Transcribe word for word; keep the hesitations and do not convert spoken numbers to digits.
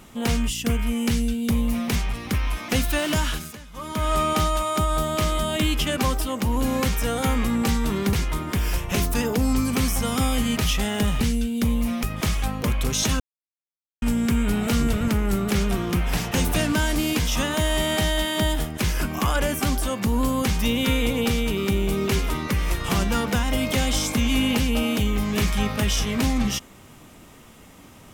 لم شدیم. حیف لحظه هایی که با تو بودم، حیف اون روزایی که با تو شب، حیف منی که آرزوم تو بودی، حالا برگشتی میگی پشیمون